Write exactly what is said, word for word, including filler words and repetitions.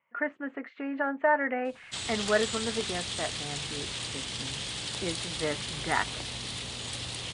Christmas exchange on Saturday. And what is one of the gifts that Mandy gives me is this deck.